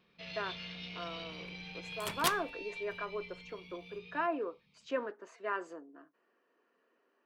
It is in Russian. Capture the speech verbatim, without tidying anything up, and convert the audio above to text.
Да, э, слова, если я кого-то в чём-то упрекаю, с чем это связано?